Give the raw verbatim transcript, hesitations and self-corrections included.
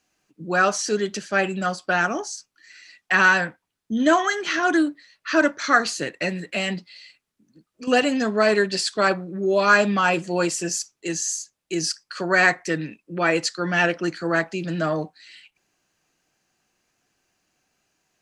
well suited to fighting those battles. Uh, knowing how to how to parse it and and letting the writer describe why my voice is is is correct and why it's grammatically correct, even though